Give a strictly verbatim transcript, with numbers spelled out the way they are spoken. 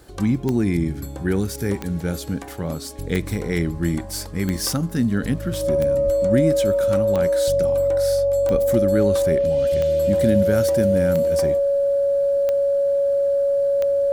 We believe real estate investment trust, aka REITs, may be something you're interested in. REITs are kind of like stocks, but for the real estate market. You can invest in them as a